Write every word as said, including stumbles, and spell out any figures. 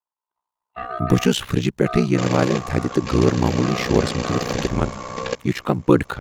بہٕ چھس فرٛجہِ پیٹھٕ ینہٕ والٮ۪ن تھدِ تہٕ غٲر معمولی شورس متعلق فکر مند، یہ چھ کانٛہہ بٔڑ خطرٕ۔